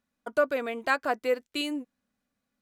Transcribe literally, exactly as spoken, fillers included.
auto पेमेंटा खातीर तीन